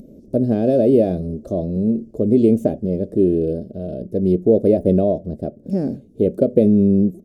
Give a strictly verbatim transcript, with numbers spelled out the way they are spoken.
ปัญหาหลายๆอย่างของคนที่เลี้ยงสัตว์เนี่ยก็คือเอ่อจะมีพวกพยาธิภายนอกนะครับเห็บก็เป็น